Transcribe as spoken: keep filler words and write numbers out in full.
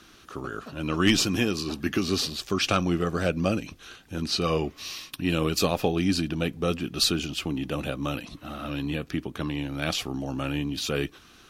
career. And the reason is, is because this is the first time we've ever had money. And so, you know, it's awful easy to make budget decisions when you don't have money. Uh, and you have people coming in and ask for more money, and you say,